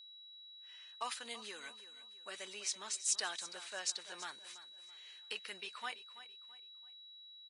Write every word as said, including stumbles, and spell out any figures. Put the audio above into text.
Often in Europe, where the lease must start on the first of the month, it can be quite